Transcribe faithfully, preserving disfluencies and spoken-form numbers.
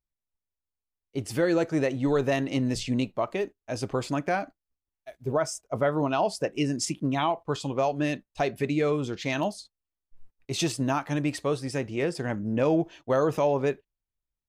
it's very likely that you are then in this unique bucket as a person like that. The rest of everyone else that isn't seeking out personal development type videos or channels, it's just not going to be exposed to these ideas. They're going to have no wherewithal of it